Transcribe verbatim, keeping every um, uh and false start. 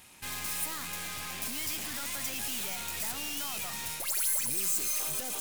さあ ミュージックドットジェーピー でダウンロード ミュージックドット